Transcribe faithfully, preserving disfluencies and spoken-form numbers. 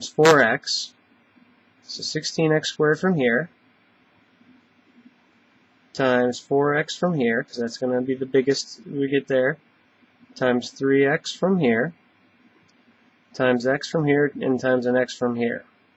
four x. So sixteen x squared from here times four x from here, because that's going to be the biggest we get there, times three x from here, times x from here, and times an x from here.